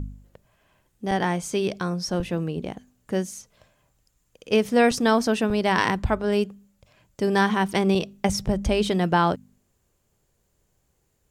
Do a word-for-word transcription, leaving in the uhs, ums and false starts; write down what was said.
that I see on social media. Because if there's no social media, I probably do not have any expectation about